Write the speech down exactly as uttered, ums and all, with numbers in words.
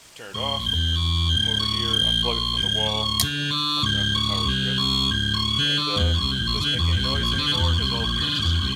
turn it off, come over here, unplug it from the wall, I'll turn off the power strip, and uh, it doesn't make any noise anymore, it has all appearances to be